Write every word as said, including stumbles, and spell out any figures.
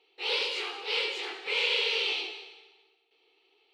B to B to B.